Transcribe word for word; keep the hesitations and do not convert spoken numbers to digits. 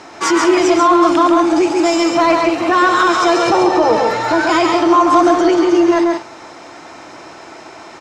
Hier is een ander van de drie tweeënvijftig, Daan Arts uit Poco. Dan kijkt de man van de drie tien.